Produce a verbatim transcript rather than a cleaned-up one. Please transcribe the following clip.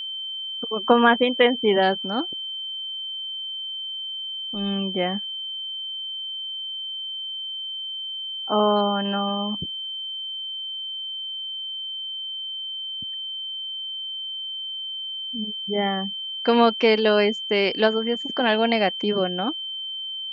Como con más intensidad, ¿no? Mm, ya. Oh, no. Ya. Como que lo, este, lo asociaste con algo negativo, ¿no?